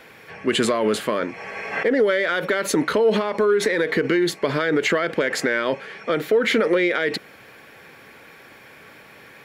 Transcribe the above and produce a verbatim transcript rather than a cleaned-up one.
which is always fun. Anyway, I've got some coal hoppers and a caboose behind the triplex now. Unfortunately, I